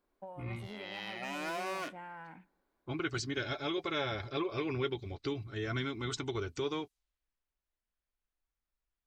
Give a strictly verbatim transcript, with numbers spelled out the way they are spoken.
O no sé si tenías alguna idea ya. Hombre, pues mira, a- algo para algo, algo nuevo como tú. Eh, a mí me me gusta un poco de todo.